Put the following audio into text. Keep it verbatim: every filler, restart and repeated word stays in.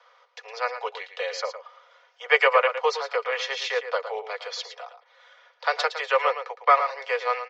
등산꽃 일대에서 이백여 발의 포사격을 실시했다고 밝혔습니다. 탄착 지점은 북방 한계선